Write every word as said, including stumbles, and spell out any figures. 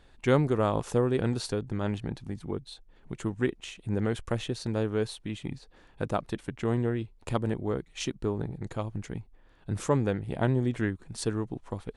Joam Garral thoroughly understood the management of these woods, which were rich in the most precious and diverse species, adapted for joinery, cabinet work, shipbuilding and carpentry, and from them he annually drew considerable profit.